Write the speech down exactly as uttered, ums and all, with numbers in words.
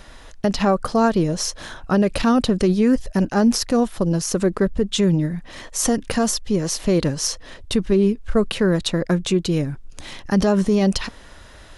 and how Claudius, on account of the youth and unskilfulness of Agrippa Junior, sent Cuspius Fadus to be procurator of Judea, and of the entire